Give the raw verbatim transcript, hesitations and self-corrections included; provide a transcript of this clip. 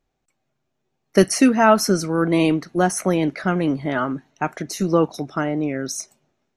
The two houses were named Leslie and Cunningham, after two local pioneers.